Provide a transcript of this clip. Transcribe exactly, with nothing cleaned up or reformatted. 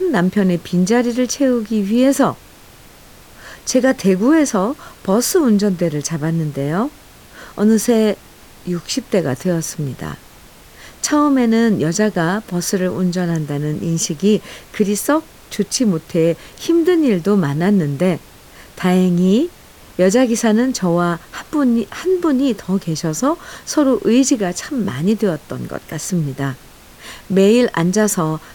남편의 빈자리를 채우기 위해서 제가 대구에서 버스 운전대를 잡았는데요. 어느새 육십 대가 되었습니다. 처음에는 여자가 버스를 운전한다는 인식이 그리 썩 좋지 못해 힘든 일도 많았는데 다행히 여자 기사는 저와 한 분이, 한 분이 더 계셔서 서로 의지가 참 많이 되었던 것 같습니다. 매일 앉아서